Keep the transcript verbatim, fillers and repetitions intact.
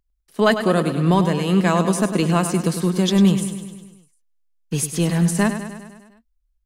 Fleku robiť modeling alebo sa prihlásiť do súťaže Miss. Vystieram sa?